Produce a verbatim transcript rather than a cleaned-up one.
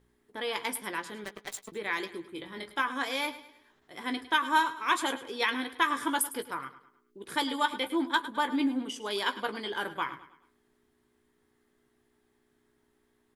بطريقة أسهل عشان ما تبقاش كبيرة عليكِ وكده، هنقطعها إيه، هنقطعها عشر يعني هنقطعها خمس قطع، وتخلّي واحدة فيهم أكبر منهم شوية، أكبر من الأربعة.